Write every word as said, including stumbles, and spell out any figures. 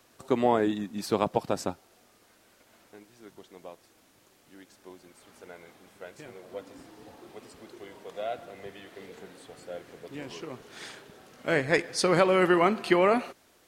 comment il, il se rapporte à ça. And this is a question about you expose in Switzerland and in France. Yeah. You know, what is what is good for you for that, and maybe you can introduce yourself. About yeah, sure. Hey, hey. So hello everyone. Kia ora.